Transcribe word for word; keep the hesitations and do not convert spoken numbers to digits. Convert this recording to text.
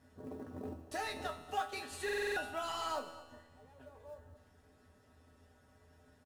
Take the fucking shoes, Rob!